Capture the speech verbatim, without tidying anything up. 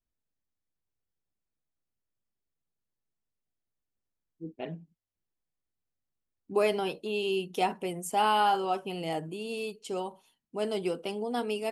Súper. Bueno, ¿y qué has pensado? ¿A quién le has dicho? Bueno, yo tengo una amiga